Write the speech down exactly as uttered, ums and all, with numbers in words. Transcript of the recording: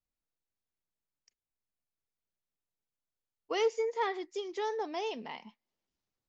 魏新灿是竞争的妹妹。